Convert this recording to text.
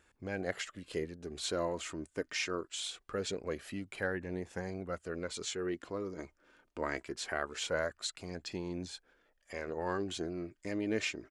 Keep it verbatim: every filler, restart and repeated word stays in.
Men extricated themselves from thick shirts. Presently few carried anything but their necessary clothing, blankets, haversacks, canteens, and arms and ammunition.